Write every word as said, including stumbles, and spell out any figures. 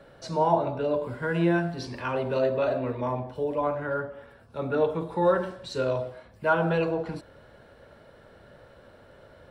Small umbilical hernia, just an outie belly button where mom pulled on her umbilical cord. So not a medical concern.